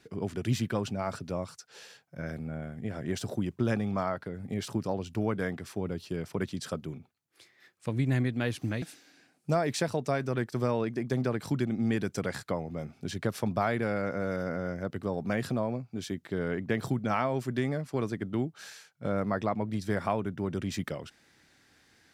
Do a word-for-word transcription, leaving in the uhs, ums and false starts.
over de risico's nagedacht. En uh, ja, eerst een goede planning maken. Eerst goed alles doordenken voordat je, voordat je iets gaat doen. Van wie neem je het meest mee? Nou, ik zeg altijd dat ik er wel. Ik, ik denk dat ik goed in het midden terechtgekomen ben. Dus ik heb van beide uh, heb ik wel wat meegenomen. Dus ik, uh, ik denk goed na over dingen voordat ik het doe. Uh, maar ik laat me ook niet weerhouden door de risico's.